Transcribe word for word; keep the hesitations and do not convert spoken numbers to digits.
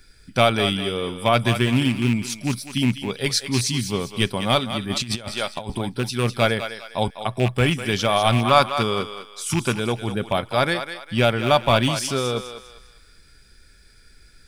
talei va deveni în scurt timp exclusiv pietonal. E decizia autorităților care au acoperit deja, anulat sute de locuri de parcare, iar la Paris